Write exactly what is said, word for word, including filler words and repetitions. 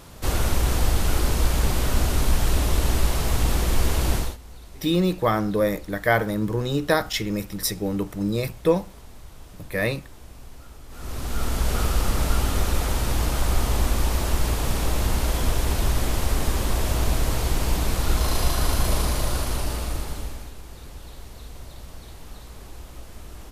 Quando è la carne imbrunita ci rimetti il secondo pugnetto, ok?